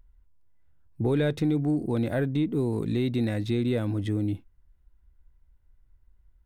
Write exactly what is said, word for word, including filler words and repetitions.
Bola Tinubu woni ardiɗo leydi Najeriya mo joni.